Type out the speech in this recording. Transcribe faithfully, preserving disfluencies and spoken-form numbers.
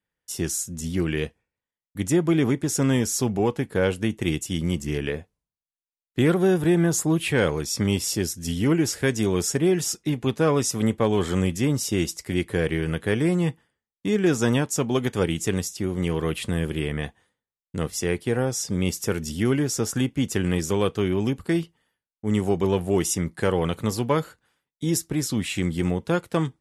«Сис Дьюли», где были выписаны субботы каждой третьей недели. Первое время случалось, миссис Дьюли сходила с рельс и пыталась в неположенный день сесть к викарию на колени или заняться благотворительностью в неурочное время. Но всякий раз мистер Дьюли со слепительной золотой улыбкой, у него было восемь коронок на зубах, и с присущим ему тактом